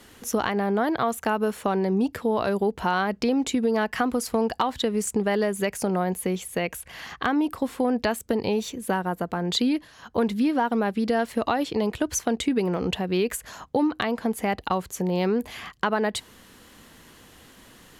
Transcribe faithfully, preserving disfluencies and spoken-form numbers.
Zu einer neuen Ausgabe von Mikro Europa, dem Tübinger Campusfunk auf der Wüstenwelle sechsundneunzig Komma sechs. Am Mikrofon, das bin ich, Sarah Sabanci, und wir waren mal wieder für euch in den Clubs von Tübingen unterwegs, um ein Konzert aufzunehmen. Aber natürlich